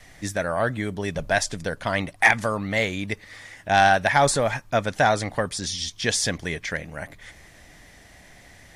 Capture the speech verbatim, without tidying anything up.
that are arguably the best of their kind ever made. Uh, the House of, of a Thousand Corpses is just simply a train wreck.